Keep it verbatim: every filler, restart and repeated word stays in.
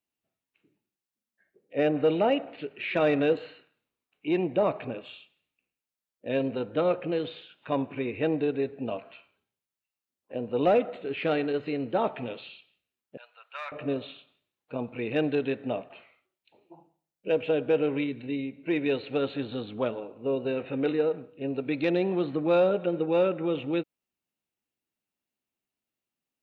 And the light shineth in darkness, and the darkness comprehended it not. And the light shineth in darkness, and the darkness comprehended it not. Perhaps I'd better read the previous verses as well, though they're familiar. In the beginning was the Word, and the Word was with